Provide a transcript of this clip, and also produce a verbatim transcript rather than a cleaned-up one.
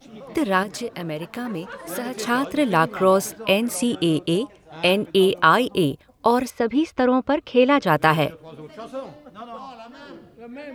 संयुक्त राज्य अमेरिका में सहछात्र lacrosse N C A A, N A आई ए और सभी स्तरों पर खेला जाता है।